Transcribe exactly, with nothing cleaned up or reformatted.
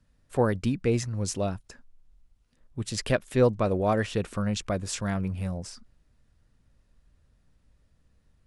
for a deep basin was left, which is kept filled by the watershed furnished by the surrounding hills.